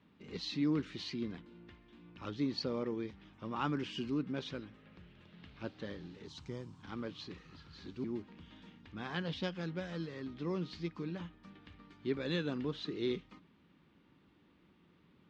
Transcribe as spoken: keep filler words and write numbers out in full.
السيول في سيناء عاوزين يصوروا ايه؟ هم عملوا السدود مثلا، حتى الاسكان عمل سدود. ما انا شغل بقى الدرونز دي كلها، يبقى نقدر نبص ايه